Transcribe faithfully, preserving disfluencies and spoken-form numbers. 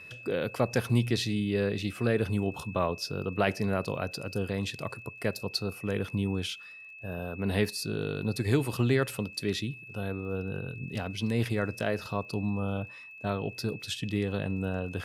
Uh, qua techniek is hij, uh, is hij volledig nieuw opgebouwd. Uh, dat blijkt inderdaad al uit, uit de range, het accupakket wat uh, volledig nieuw is. Uh, men heeft uh, natuurlijk heel veel geleerd van de Twizy. Daar hebben we uh, ja, hebben ze negen jaar de tijd gehad om uh, daar op te, op te studeren en uh, de